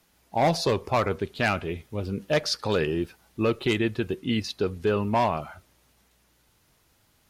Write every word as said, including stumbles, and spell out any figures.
Also part of the county was an exclave located to the east of Villmar.